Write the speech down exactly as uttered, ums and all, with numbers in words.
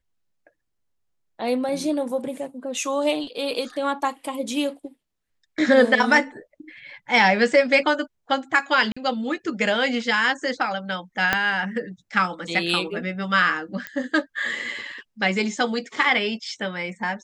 Aí imagina, eu vou brincar com o cachorro, ele, ele ele tem um ataque cardíaco. Não, Não, mas, é, aí você vê quando, quando tá com a língua muito grande já, você fala, não, tá, calma, se acalma, vai chega. beber uma água. Mas eles são muito carentes também, sabe?